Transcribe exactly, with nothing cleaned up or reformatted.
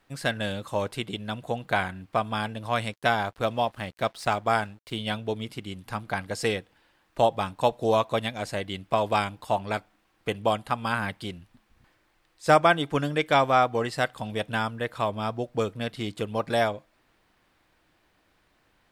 เสนอขอที่ดินนําโครงการประมาณหนึ่งร้อยเฮกตาร์เพื่อมอบให้กับชาวบ้านที่ยังบ่มีที่ดินทำการเกษตรเพราะบางครอบครัวก็ยังอาศัยดินเปล่าวางของรัฐเป็นบ่อนทำมาหากินชาวบ้านอีกผู้นึงได้กล่าวว่าบริษัทของเวียดนามได้เข้ามาบุกเบิกเนื้อที่จนหมดแล้ว